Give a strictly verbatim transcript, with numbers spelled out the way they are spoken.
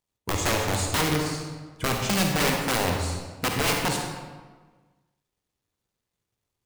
for social status, to achieve great things. It makes us